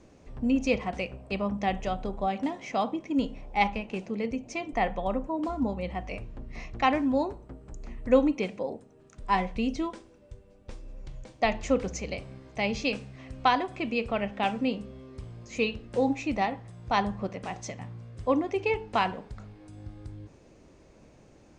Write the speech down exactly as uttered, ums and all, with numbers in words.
নিজের হাতে এবং তার যত গয়না সবই তিনি এক একে তুলে দিচ্ছেন তার বড় বৌমা মোমের হাতে। কারণ মোম রমিতের বউ আর রিজু তার ছোট ছেলে, তাই সে পালককে বিয়ে করার কারণেই সেই অংশীদার পালক হতে পারছে না। অন্যদিকে পালক